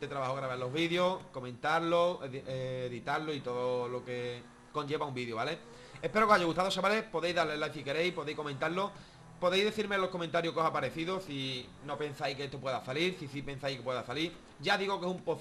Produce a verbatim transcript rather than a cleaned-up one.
de trabajo grabar los vídeos, comentarlos, editarlos y todo lo que conlleva un vídeo, ¿vale? Espero que os haya gustado, chavales. Podéis darle like si queréis, podéis comentarlo. Podéis decirme en los comentarios qué os ha parecido, si no pensáis que esto pueda salir, si sí pensáis que pueda salir. Ya digo que es un